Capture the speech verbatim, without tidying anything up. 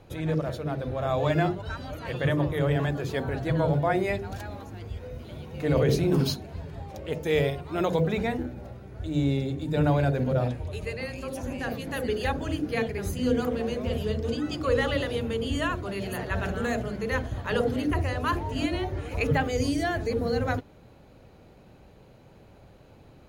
Chile para hacer una temporada buena. Esperemos que obviamente siempre el tiempo acompañe, que los vecinos este, no nos compliquen y, y tener una buena temporada. Y tener entonces esta fiesta en Piriápolis que ha crecido enormemente a nivel turístico y darle la bienvenida con el, la, la apertura de frontera a los turistas que además tienen esta medida de poder vacunar.